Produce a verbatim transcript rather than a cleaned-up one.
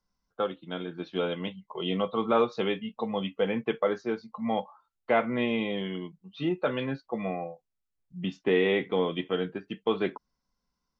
original es de Ciudad de México, y en otros lados se ve di como diferente, parece así como carne, sí, también es como bistec o diferentes tipos de